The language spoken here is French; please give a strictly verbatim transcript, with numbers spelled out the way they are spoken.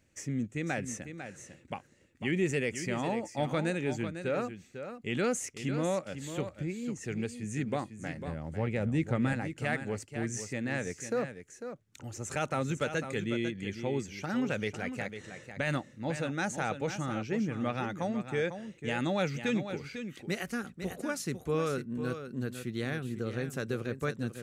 proximité malsaine. Bon. Il y a eu des élections, eu des élections on connaît le résultat. résultat. Et là, ce qui m'a surpris, c'est que je me suis dit, bon, ben, bon, là, on va ben, regarder on comment va la C A Q va se positionner avec ça. Avec ça. On se serait attendu peut-être que les, les choses changent avec la C A Q. Ben non, non ben seulement non, ça n'a pas changé, mais je me rends compte qu'ils en ont ajouté une couche. Mais attends, pourquoi c'est pas notre filière, l'hydrogène? Ça ne devrait pas être notre